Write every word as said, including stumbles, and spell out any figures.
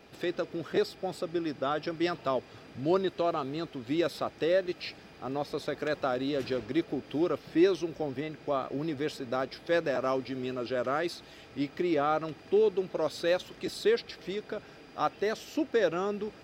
feita com responsabilidade ambiental, monitoramento via satélite. A nossa Secretaria de Agricultura fez um convênio com a Universidade Federal de Minas Gerais e criaram todo um processo que certifica, até superando